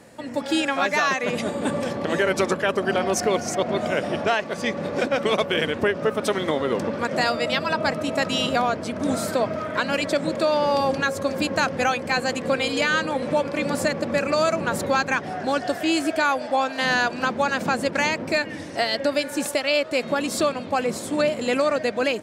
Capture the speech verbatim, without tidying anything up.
Un pochino magari. Esatto. Magari ha già giocato qui l'anno scorso. Ok. Dai, sì. Va bene, poi, poi facciamo il nome dopo. Matteo, veniamo alla partita di oggi. Busto. Hanno ricevuto una sconfitta però in casa di Conegliano, un buon primo set per loro, una squadra molto fisica, un buon, una buona fase break. Eh, dove insisterete? Quali sono un po' le, sue, le loro debolezze?